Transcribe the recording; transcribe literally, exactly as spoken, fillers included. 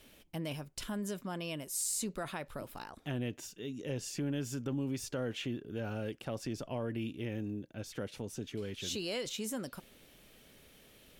and they have tons of money and it's super high profile. And it's as soon as the movie starts, she uh, Kelsey's already in a stressful situation. She is. She's in the car.